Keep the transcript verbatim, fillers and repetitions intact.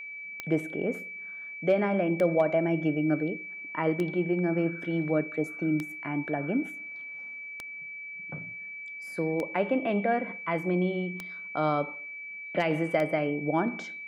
this case. Then I'll enter what am I giving away. I'll be giving away free WordPress themes and plugins. So I can enter as many uh, prizes as I want.